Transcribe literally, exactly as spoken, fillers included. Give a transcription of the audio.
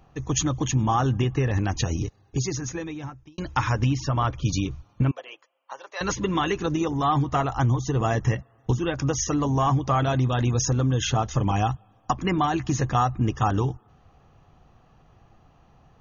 कुछ न कुछ माल देते रहना चाहिए। इसी सिलसिले में यहाँ तीन अहादीस समाअत कीजिए। नंबर एक, हजरत अनस बिन मालिक रदियल्लाहु ताला अन्हु से रिवायत है, हुजूर अक़दस सल्लल्लाहु ताला अलैहि वसल्लम ने इरशाद फरमाया, अपने माल की ज़कात निकालो